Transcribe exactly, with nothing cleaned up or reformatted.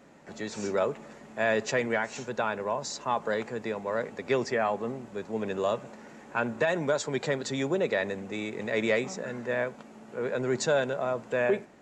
Produced and we wrote. Uh, Chain Reaction for Diana Ross, Heartbreaker, Dionne Warwick, the Guilty album with Woman in Love. And then that's when we came to You Win Again in the in eighty-eight, and uh, and the return of their... We